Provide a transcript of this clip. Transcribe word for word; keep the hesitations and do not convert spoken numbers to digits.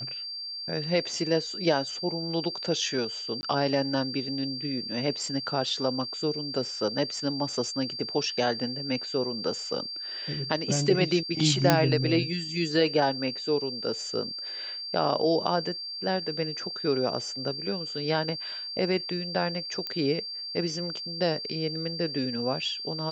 Evet, hepsiyle yani sorumluluk taşıyorsun. Ailenden birinin düğünü, hepsini karşılamak zorundasın. Hepsinin masasına gidip hoş geldin demek zorundasın. Evet, Hani ben de istemediğin hiç bir iyi kişilerle değilim bile böyle. yüz yüze gelmek zorundasın. Ya o adetler de beni çok yoruyor aslında, biliyor musun? Yani evet, düğün dernek çok iyi. E bizimkinde yeğenimin de düğünü var. Onu